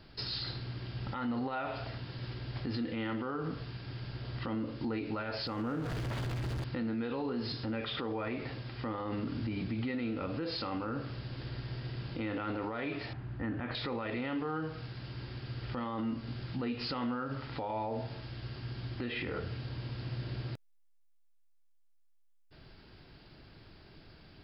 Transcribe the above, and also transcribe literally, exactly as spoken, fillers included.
On the left is an amber from late last summer. In the middle is an extra white from the beginning of this summer. And on the right, an extra light amber from late summer, fall this year.